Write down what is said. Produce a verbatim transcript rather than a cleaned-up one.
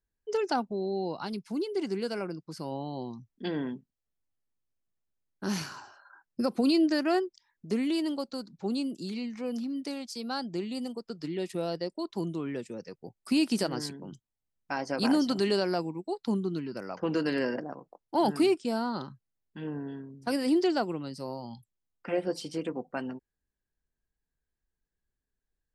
힘들다고, 아니, 본인들이 늘려달라고 그래놓고서, 음, 아휴, 그러니까 본인들은 늘리는 것도, 본인 일은 힘들지만 늘리는 것도 늘려줘야 되고, 돈도 올려줘야 되고. 그 얘기잖아, 지금. 음, 맞아, 인원도 맞아. 늘려달라고 그러고, 돈도 늘려달라고. 돈도 늘려달라고. 어, 음. 그 얘기야. 음. 자기들 힘들다 그러면서. 그래서 지지를 못 받는